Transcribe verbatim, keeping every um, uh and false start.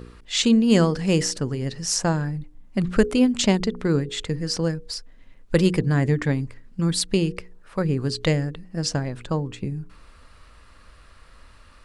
She kneeled hastily at his side and put the enchanted brewage to his lips, but he could neither drink nor speak, for he was dead, as I have told you.